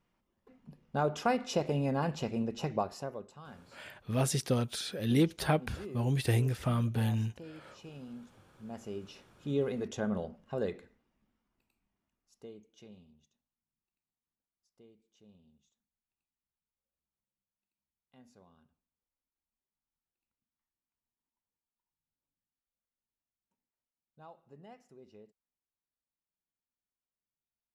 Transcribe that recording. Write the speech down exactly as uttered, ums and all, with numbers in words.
Was ich dort erlebt habe, warum ich dahin gefahren bin. Here in the terminal. Have a look. State changed. State changed. And so on. Now the next widget